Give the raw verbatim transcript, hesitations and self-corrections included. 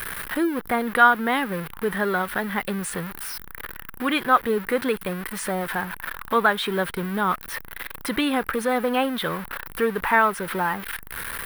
Who would then guard Mary with her love and her innocence? Would it not be a goodly thing to say of her, although she loved him not, to be her preserving angel through the perils of life,